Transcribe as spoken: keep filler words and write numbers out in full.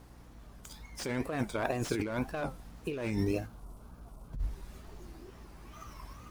Se encuentra en Sri Lanka y la India.